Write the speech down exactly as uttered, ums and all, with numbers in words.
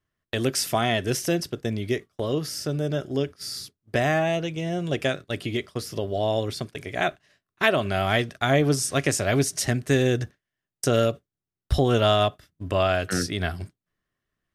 it looks fine at distance, but then you get close and then it looks bad again. Like, I, like you get close to the wall or something. Like I, I don't know. I, I was, like I said, I was tempted to pull it up, but mm. you know,